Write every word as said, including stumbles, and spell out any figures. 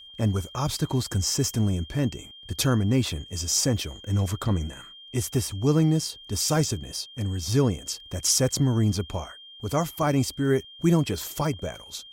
And with obstacles consistently impending, determination is essential in overcoming them. It's this willingness, decisiveness, and resilience that sets Marines apart. With our fighting spirit, we don't just fight battles,